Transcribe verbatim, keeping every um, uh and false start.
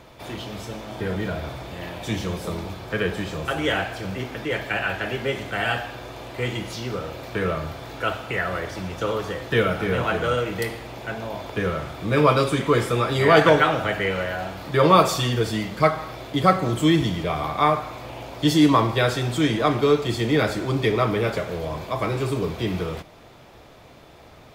最上生啊。对，你来啊。最上生，迄个最上生。啊，你啊，像你，你啊，家啊，家你买一台啊，开是纸无？对啦。甲平的是毋是做好势？对啦，对啦。免烦恼伊咧安怎？对啦，毋免烦恼水过酸啊，因为我讲。刚有排队的啊。龙仔饲就是较，伊较固水鱼啦，啊。 其实嘛唔惊深水，啊，毋过其实你若是稳定，咱袂遐食活啊，反正就是稳定的。